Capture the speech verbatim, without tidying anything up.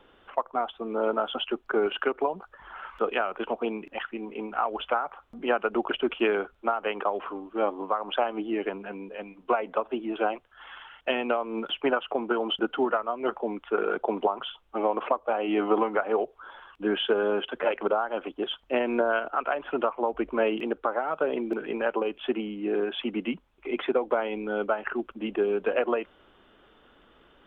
vlak naast een, uh, naast een stuk uh, scrubland. Ja, het is nog in, echt in, in oude staat. Ja, daar doe ik een stukje nadenken over ja, waarom zijn we hier en, en, en blij dat we hier zijn. En dan 's middags komt bij ons de Tour Down Under komt, uh, komt langs. We wonen vlakbij uh, Willunga Hill. Dus, uh, dus dan kijken we daar eventjes. En uh, aan het eind van de dag loop ik mee in de parade in, de, in Adelaide City uh, C B D. Ik, ik zit ook bij een, uh, bij een groep die de, de Adelaide